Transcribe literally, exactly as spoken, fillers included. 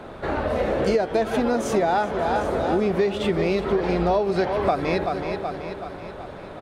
e até financiar o investimento em novos equipamentos.